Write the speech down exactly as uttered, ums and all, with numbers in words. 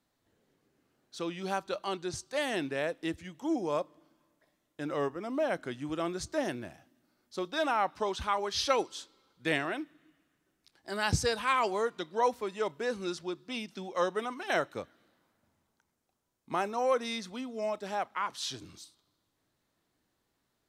So you have to understand that if you grew up in urban America, you would understand that. So then I approached Howard Schultz, Darren, and I said, Howard, the growth of your business would be through urban America. Minorities, we want to have options.